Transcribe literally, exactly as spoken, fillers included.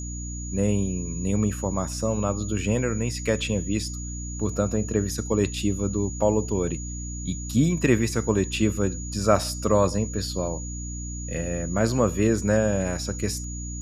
nem nenhuma informação, nada do gênero, nem sequer tinha visto, portanto, a entrevista coletiva do Paulo Autuori. E que entrevista coletiva desastrosa, hein, pessoal? É, mais uma vez, né, essa questão